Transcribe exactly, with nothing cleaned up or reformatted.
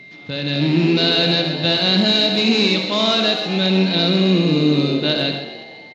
فلما نبأها به قالت من أنبأك